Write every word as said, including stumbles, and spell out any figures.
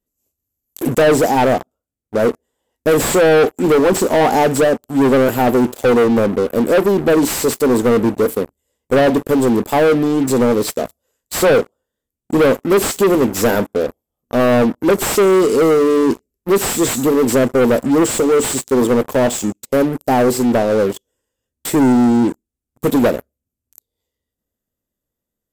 it does add up, right? And so, you know, once it all adds up, you're going to have a total number. And everybody's system is going to be different. It all depends on your power needs and all this stuff. So, you know, let's give an example. Um, let's say, a, let's just give an example that your solar system is going to cost you ten thousand dollars to put together.